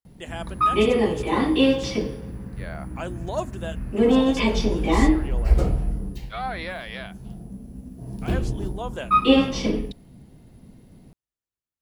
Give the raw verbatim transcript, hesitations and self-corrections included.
to happen next to Yeah. I loved that. Cereal. Oh yeah, yeah. I absolutely love that.